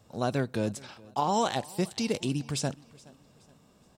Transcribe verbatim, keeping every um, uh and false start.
leather goods, all at fifty to eighty percent